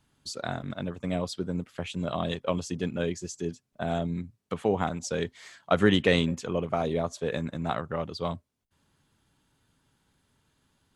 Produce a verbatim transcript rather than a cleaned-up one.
um, and everything else within the profession that I honestly didn't know existed um, beforehand. So I've really gained a lot of value out of it in, in that regard as well.